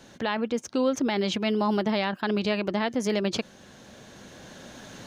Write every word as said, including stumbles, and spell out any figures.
private schools management Mohammad हयात Khan media के बताया जिले में